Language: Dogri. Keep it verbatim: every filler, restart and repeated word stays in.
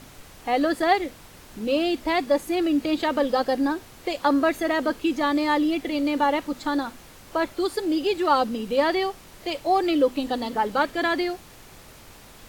हैलो सर, में इत्थै दस्सें मिंटें शा बलगा करना ते अमृतसरै बक्खी जाने आह्लियें ट्रेनें बारै पुच्छा ना, पर तुस मिगी जोआब नेईं देआ दे ओ ते होरनें लोकें कन्नै गल्ल बात करा दे ओ।